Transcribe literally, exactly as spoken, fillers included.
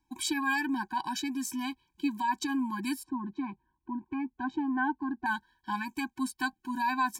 खुबशे वेळार म्हाका अशें दिसलें की वाचन मदींच सोडचें, पूण तें तशें ना करता हांवें तें पुस्तक पुराय वाचलें.